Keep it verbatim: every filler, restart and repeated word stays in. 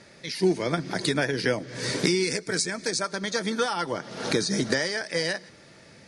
Tem chuva, né, aqui na região, e representa exatamente a vinda da água. Quer dizer, a ideia é